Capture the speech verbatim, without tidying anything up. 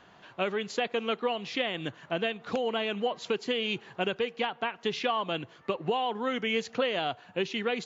Over in second, Le Grand Chêne, and then Cornet and Watts for Tea, and a big gap back to Charman. But Wild Ruby is clear as she races.